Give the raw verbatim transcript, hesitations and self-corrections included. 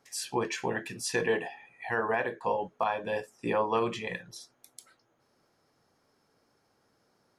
which were considered heretical by the theologians.